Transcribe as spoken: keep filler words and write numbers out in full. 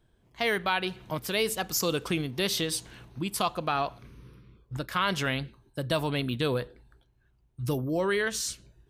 Hey everybody, on today's episode of Cleaning Dishes, we talk about The Conjuring, The Devil Made Me Do It, The Warriors,